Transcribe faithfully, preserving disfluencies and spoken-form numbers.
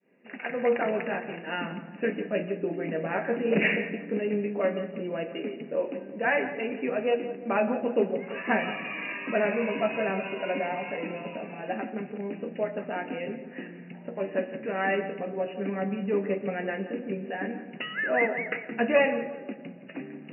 Ano bang tawag sa akin? Um, certified YouTuber na ba? Kasi nag-fit ko na yung requirements ni Y T A. So, guys, thank you again. Bago ko to buksan. Maraming magpasalamat ko talaga ako sa inyo sa mga lahat ng sumusuporta sa akin. Sa pag-subscribe, sa pag-watch ng mga video, kahit mga nonsense minsan. So, again,